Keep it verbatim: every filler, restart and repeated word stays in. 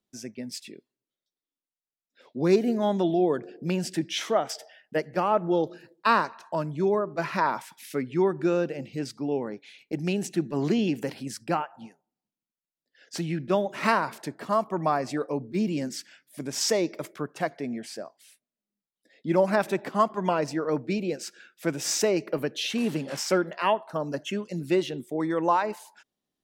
is against you. Waiting on the Lord means to trust that God will act on your behalf for your good and His glory. It means to believe that He's got you. So you don't have to compromise your obedience for the sake of protecting yourself. You don't have to compromise your obedience for the sake of achieving a certain outcome that you envision for your life